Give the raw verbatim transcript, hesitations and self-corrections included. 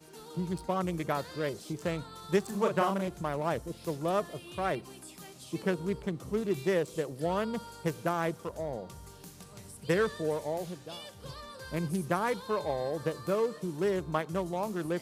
He's responding to God's grace. He's saying, this is what dominates my life. It's the love of Christ. Because we've concluded this, that one has died for all. Therefore, all have died. And he died for all, that those who live might no longer live